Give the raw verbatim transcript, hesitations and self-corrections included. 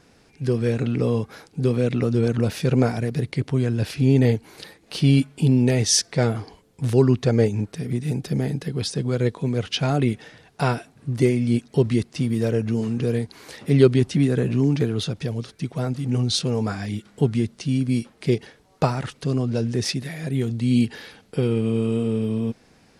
doverlo, doverlo, doverlo affermare, perché poi alla fine chi innesca volutamente, evidentemente, queste guerre commerciali ha degli obiettivi da raggiungere, e gli obiettivi da raggiungere, lo sappiamo tutti quanti, non sono mai obiettivi che partono dal desiderio di eh,